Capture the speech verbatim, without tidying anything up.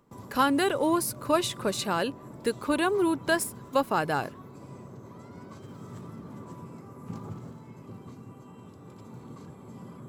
خانٛدر اوس خۄش خۄشحال تہٕ خُرم روٗد تس وفادار۔